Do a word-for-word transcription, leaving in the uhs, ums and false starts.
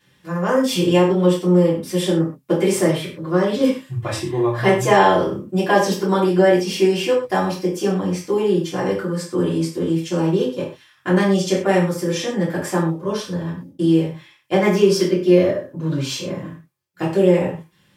Иван Иванович, я думаю, что мы совершенно потрясающе поговорили. Спасибо вам. Хотя, мне кажется, что могли говорить еще и еще, потому что тема истории, человека в истории, истории в человеке, она неисчерпаема совершенно, как само прошлое. И я надеюсь, все-таки будущее, которое